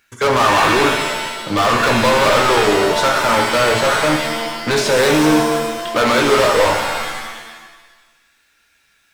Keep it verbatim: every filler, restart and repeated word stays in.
كده مع معلول. معلول كان بره قال له سخن وبتاع يسخن لسه هينزل لما قال له لا روح.